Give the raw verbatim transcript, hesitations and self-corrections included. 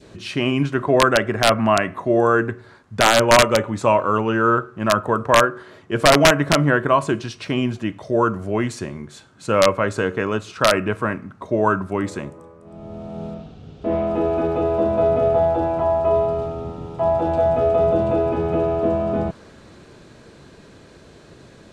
change the chord. I could have my chord dialogue like we saw earlier in our chord part. If I wanted to come here, I could also just change the chord voicings. So if I say, okay, let's try a different chord voicing.